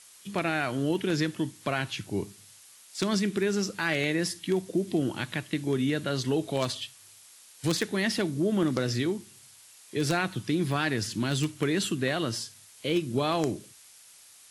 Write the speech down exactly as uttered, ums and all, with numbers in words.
Para um outro exemplo prático, são as empresas aéreas que ocupam a categoria das low cost. Você conhece alguma no Brasil? Exato, tem várias, mas o preço delas é igual